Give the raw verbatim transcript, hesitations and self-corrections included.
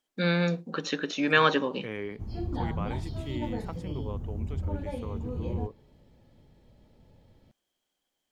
음 그치, 그치. 유명하지 거기. 예. 거기 마린시티 상층도가 또 엄청 잘 돼 있어 가지고